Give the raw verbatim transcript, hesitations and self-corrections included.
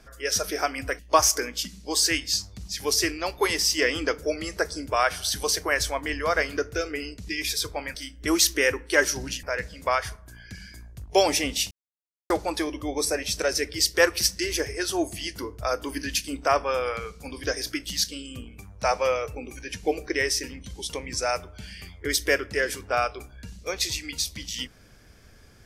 e essa ferramenta bastante vocês. Se você não conhecia ainda, comenta aqui embaixo. Se você conhece uma melhor ainda, também deixa seu comentário aqui. Eu espero que ajude, tá aqui embaixo. Bom, gente, esse é o conteúdo que eu gostaria de trazer aqui. Espero que esteja resolvido a dúvida de quem estava com dúvida a respeito disso, quem estava com dúvida de como criar esse link customizado. Eu espero ter ajudado. Antes de me despedir,